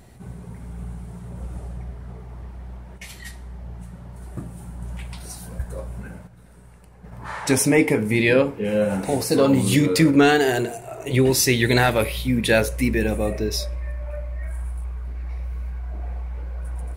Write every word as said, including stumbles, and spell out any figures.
Just make a video, yeah, post it on YouTube, man, and you will see you're gonna have a huge ass debate about this.